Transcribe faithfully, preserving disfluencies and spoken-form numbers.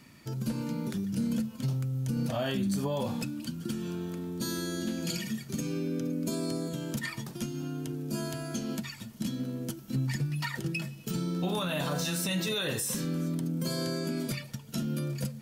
はい、ウツボ。ほぼね、はちじゅっセンチぐらいです。